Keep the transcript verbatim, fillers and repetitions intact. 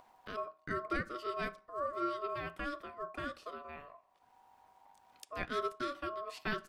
En dat is inderdaad, hoe wil je er naar kijken? Hoe kijk je ernaar? Nou, in het ego die beschrijft